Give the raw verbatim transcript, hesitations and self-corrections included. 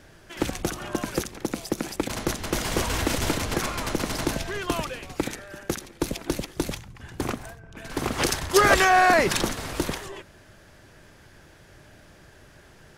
Reloading. Grenade!